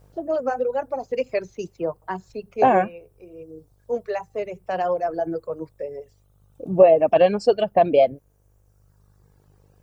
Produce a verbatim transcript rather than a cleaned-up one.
Como madrugar para hacer ejercicio, así que Ah, eh, un placer estar ahora hablando con ustedes. bueno, para nosotros también.